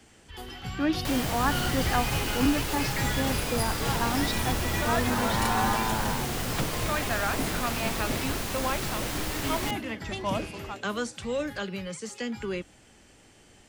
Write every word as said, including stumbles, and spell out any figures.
Durch den Ort führt auch die unbefestigte, der Bahnstrecke folgende Straße. Toys R Us, how may I help you? The White House. How may I direct your call? I was told I'll be an assistant to a